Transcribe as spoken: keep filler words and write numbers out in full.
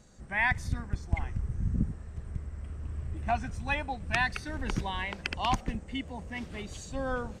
back service line. Because it's labeled back service line, often people think they serve